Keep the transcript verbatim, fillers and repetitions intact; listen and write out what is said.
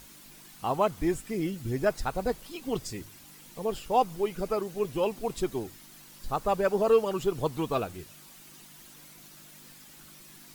আমার ডেস্কে এই ভেজা ছাতাটা কি করছে? আমার সব বই খাতার উপর জল পড়ছে তো। ছাতা ব্যবহারেও মানুষের ভদ্রতা লাগে।